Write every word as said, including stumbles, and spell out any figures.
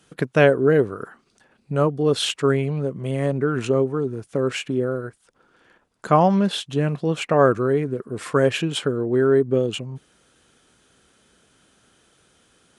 Look at that river, noblest stream that meanders over the thirsty earth, calmest, gentlest artery that refreshes her weary bosom.